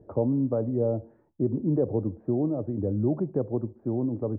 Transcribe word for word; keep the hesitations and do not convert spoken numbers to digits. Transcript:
kommen, weil ihr eben in der Produktion, also in der Logik der Produktion, unglaublich